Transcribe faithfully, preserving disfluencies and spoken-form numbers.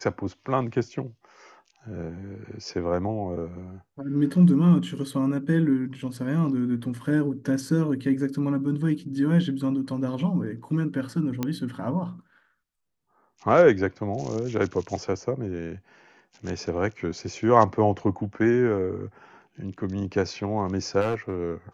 ça pose plein de questions. Euh, c'est vraiment... euh, Admettons, demain, tu reçois un appel, euh, j'en sais rien, de, de ton frère ou de ta sœur qui a exactement la bonne voix et qui te dit, ouais, j'ai besoin d'autant d'argent. Mais combien de personnes aujourd'hui se feraient avoir? Ouais, exactement. Ouais, j'avais pas pensé à ça, mais, mais c'est vrai que c'est sûr, un peu entrecoupé, euh, une communication, un message. euh,